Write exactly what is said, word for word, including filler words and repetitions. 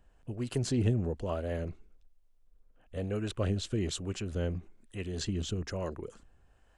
We can see him, replied Anne, and notice by his face which of them it is he is so charmed with.